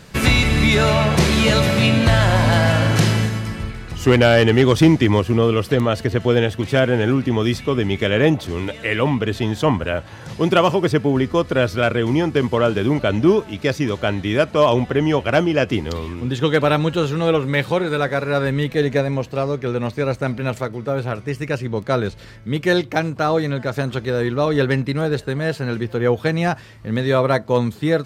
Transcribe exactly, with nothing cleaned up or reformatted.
Y el final. Suena Enemigos íntimos, uno de los temas que se pueden escuchar en el último disco de Mikel Erenchun, El hombre sin sombra, un trabajo que se publicó tras la reunión temporal de Duncan Du y que ha sido candidato a un premio Grammy Latino. Un disco que para muchos es uno de los mejores de la carrera de Mikel y que ha demostrado que el donostiarra está en plenas facultades artísticas y vocales. Mikel canta hoy en el Café Antxokia de Bilbao y el veintinueve de este mes en el Victoria Eugenia. En medio habrá conciertos